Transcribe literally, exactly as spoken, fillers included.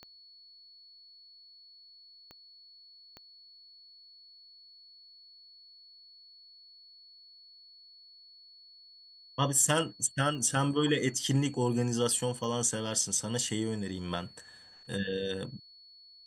Abi sen sen sen böyle etkinlik organizasyon falan seversin. Sana şeyi önereyim ben. Ee,